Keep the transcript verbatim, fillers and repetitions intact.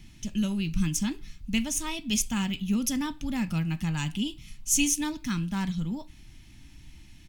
Loewi भन्छन् व्यवसाय विस्तार योजना पूरा गर्नका लागि सिजनल कामदारहरू